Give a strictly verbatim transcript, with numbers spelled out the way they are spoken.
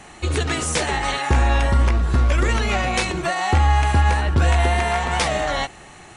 To be sad.